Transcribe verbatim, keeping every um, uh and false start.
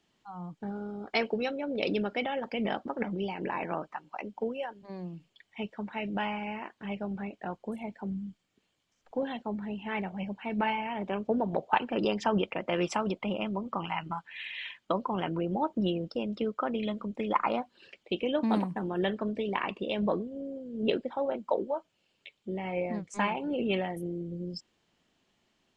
Ờ. Ờ, em cũng giống giống vậy nhưng mà cái đó là cái đợt bắt đầu đi làm lại rồi tầm khoảng cuối um, Ừ. hai không hai ba á, hai không hai ờ, cuối hai không cuối hai không hai hai đầu hai không hai ba á, là tao cũng một một khoảng thời gian sau dịch rồi tại vì sau dịch thì em vẫn còn làm ờ, vẫn còn làm remote nhiều chứ em chưa có đi lên công ty lại á thì cái lúc Ừ. mà bắt đầu mà lên công ty lại thì em vẫn giữ cái thói quen cũ á là Ừ. Ừ. sáng như vậy là